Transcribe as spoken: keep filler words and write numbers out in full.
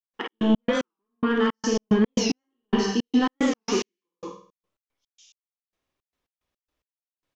Malasia, Indonesia y las islas del Pacífico.